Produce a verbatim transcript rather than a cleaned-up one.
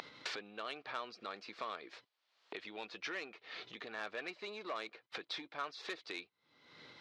for nine pounds ninety-five. If you want a drink, you can have anything you like for two pounds fifty.